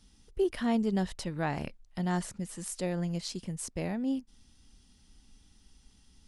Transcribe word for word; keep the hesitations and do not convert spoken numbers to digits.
Be kind enough to write and ask Missus Sterling if she can spare me?